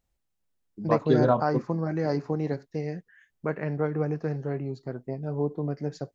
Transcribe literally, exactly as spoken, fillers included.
देखो बाकी अगर यार, आपको। आईफोन वाले आईफोन ही रखते हैं, बट एंड्रॉइड वाले तो एंड्रॉइड यूज करते हैं ना, वो तो मतलब सब